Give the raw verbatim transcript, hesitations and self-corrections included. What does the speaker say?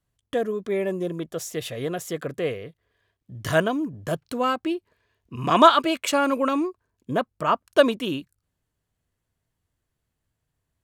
विशिष्टरूपेण निर्मितस्य शयनस्य कृते धनं दत्त्वापि मम अपेक्षानुगुणं न प्राप्तमिति